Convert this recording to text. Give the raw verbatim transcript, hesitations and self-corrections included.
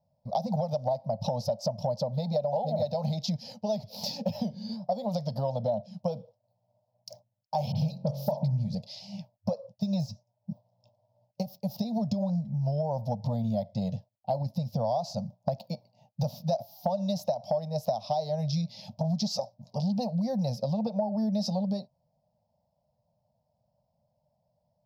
I think one of them liked my post at some point, so maybe I don't oh. maybe I don't hate you. But like, I think it was like the girl in the band. But I hate the fucking music. But thing is, if if they were doing more of what Brainiac did, I would think they're awesome. Like it, the that funness, that partiness, that high energy, but with just a, a little bit weirdness, a little bit more weirdness, a little bit.